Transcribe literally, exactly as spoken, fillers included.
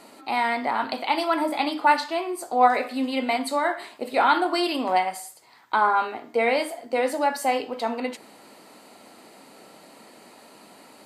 And um, if anyone has any questions, or if you need a mentor, if you're on the waiting list, um, there is there is a website which I'm going to